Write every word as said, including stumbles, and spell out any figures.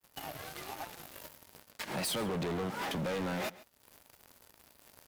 I struggled a lot to buy my